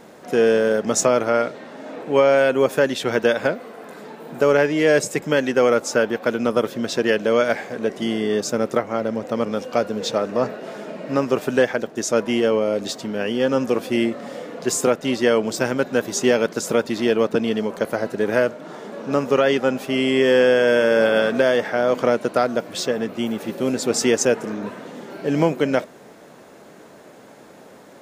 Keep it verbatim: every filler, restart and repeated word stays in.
مسارها والوفاء لشهدائها. الدورة هذه استكمال لدورات سابقة للنظر في مشاريع اللوائح التي سنطرحها على مؤتمرنا القادم إن شاء الله. ننظر في اللائحة الاقتصادية والاجتماعية، ننظر في الاستراتيجية ومساهمتنا في صياغة الاستراتيجية الوطنية لمكافحة الإرهاب، ننظر أيضا في لائحة أخرى تتعلق بالشأن الديني في تونس والسياسات الممكن